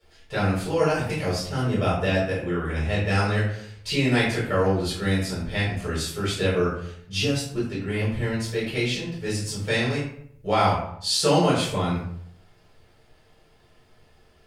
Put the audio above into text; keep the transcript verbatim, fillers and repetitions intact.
down in Florida. I think I was telling you about that, that we were going to head down there. Tina and I took our oldest grandson, Patton, for his first ever just with the grandparents vacation to visit some family. Wow, so much fun.